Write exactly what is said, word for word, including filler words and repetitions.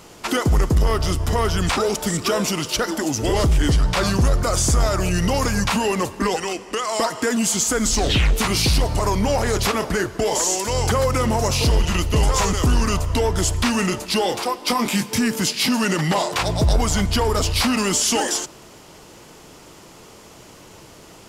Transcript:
Step with the purges, purging, roasting, jam should've checked it was working. And you rep that side when you know that you grew on the block. You know better. Back then you used to send some to the shop. I don't know how you're trying to play boss. Tell them how I showed you the dog. I'm through with the dog, it's doing the job. Chunky teeth is chewing him up. I, I was in jail, that's chewing in socks.